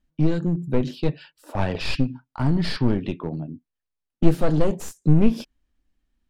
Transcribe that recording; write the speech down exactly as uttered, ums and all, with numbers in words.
irgendwelche falschen Anschuldigungen. Ihr verletzt mich